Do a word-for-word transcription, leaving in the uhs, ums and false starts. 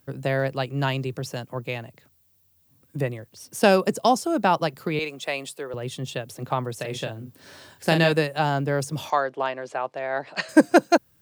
they're at like ninety percent organic vineyards. So it's also about like creating change through relationships and conversation. Because I know that um, there are some hardliners out there.